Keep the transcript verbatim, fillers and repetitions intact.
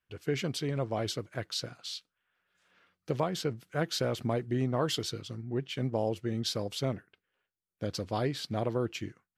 deficiency and a vice of excess. The vice of excess might be narcissism, which involves being self-centered. That's a vice, not a virtue.